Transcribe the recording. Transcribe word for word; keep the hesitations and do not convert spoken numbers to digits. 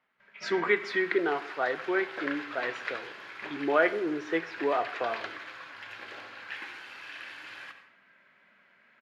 Suche Züge nach Freiburg im Breisgau, die morgen um sechs Uhr abfahren.